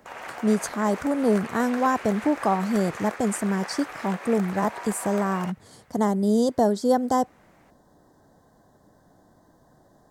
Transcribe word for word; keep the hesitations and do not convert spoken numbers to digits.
มีชายผู้หนึ่งอ้างว่าเป็นผู้ก่อเหตุและเป็นสมาชิกของกลุ่มรัฐอิสลามขณะนี้เบลเยียมได้